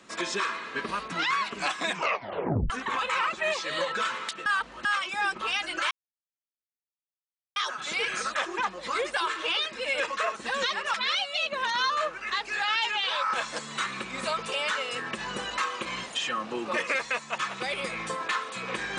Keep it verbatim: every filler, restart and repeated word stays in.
What happened? Uh, you're on Camden now. Bitch. You're on Camden. I'm driving, ho. I'm driving. You're on Camden. Sean Bogle. Right here.